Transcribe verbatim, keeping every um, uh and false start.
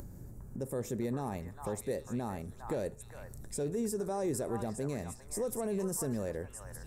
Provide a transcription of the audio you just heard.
The first should be a nine. First bit, nine. Good. So these are the values that we're dumping in. So let's run it in the simulator.